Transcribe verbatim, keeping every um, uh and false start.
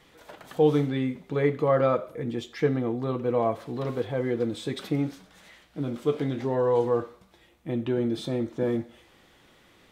holding the blade guard up and just trimming a little bit off, a little bit heavier than the sixteenth, and then flipping the drawer over and doing the same thing.